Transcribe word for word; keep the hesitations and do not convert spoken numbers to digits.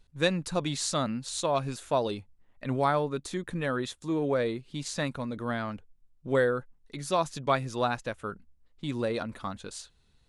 Then Tubby's son saw his folly, and while the two canaries flew away he sank on the ground, where, exhausted by his last effort, he lay unconscious.